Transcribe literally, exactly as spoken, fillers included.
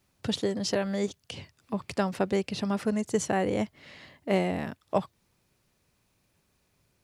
porslin och keramik och de fabriker som har funnits i Sverige. Eh, och